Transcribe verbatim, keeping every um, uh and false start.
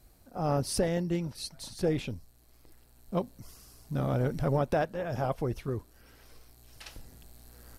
uh, sanding station. Oh, no, I don't. I want that halfway through.